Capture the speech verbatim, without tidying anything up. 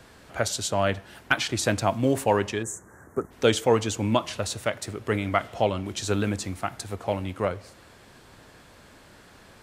pesticide actually sent out more foragers, but those foragers were much less effective at bringing back pollen, which is a limiting factor for colony growth.